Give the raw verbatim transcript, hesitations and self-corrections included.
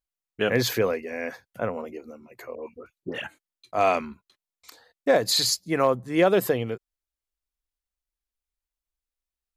Yep. I just feel like, eh, I don't want to give them my code. But yeah. Um, yeah, it's just, you know, the other thing that